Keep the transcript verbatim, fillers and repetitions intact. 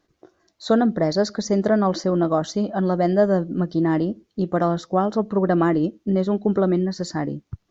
Són empreses que centren el seu negoci en la venda de maquinari i per a les quals el programari n'és un complement necessari.